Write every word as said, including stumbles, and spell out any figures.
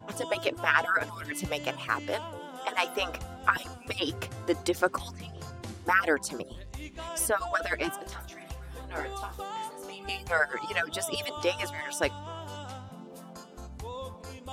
to make it matter in order to make it happen. And I think I make the difficulty matter to me. So whether it's a tough training run or a tough business meeting or, you know, just even days where you're just like,